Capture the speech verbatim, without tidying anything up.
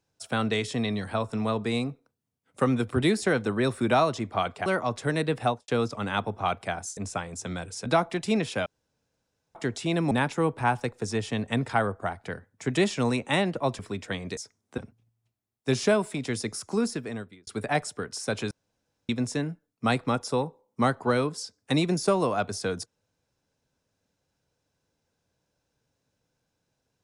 foundation in your health and well-being. From the producer of the Real Foodology podcast, alternative health shows on Apple Podcasts in Science and Medicine, Doctor Tina Show. Doctor Tina, naturopathic physician and chiropractor, traditionally and alternatively trained. The show features exclusive interviews with experts such as Stevenson, Mike Mutzel, Mark Groves, and even solo episodes